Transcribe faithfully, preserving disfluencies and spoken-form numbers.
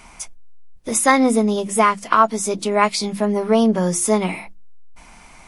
The sun is in the exact opposite direction from the rainbow's center.